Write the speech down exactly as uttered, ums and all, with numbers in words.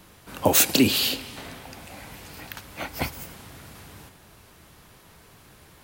Hoffentlich.